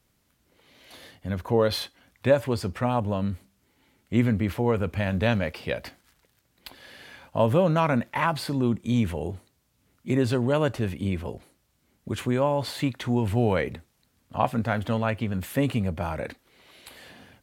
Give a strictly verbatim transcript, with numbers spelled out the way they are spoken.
And of course, death was a problem even before the pandemic hit. Although not an absolute evil, it is a relative evil, which we all seek to avoid. Oftentimes don't like even thinking about it.